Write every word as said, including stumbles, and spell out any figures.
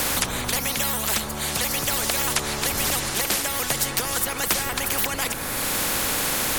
Let me know, let me know, yeah. Let me know, let me know, let you go. Time my time, make it when I